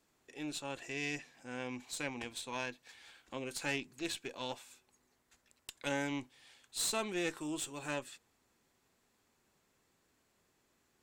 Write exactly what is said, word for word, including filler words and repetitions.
inside here, um, same on the other side. I'm going to take this bit off. Um, some vehicles will have